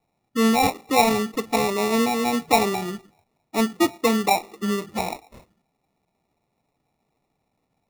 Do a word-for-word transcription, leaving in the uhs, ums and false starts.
He met friends to Cinnamon and Cinnamon, and put them back in the past.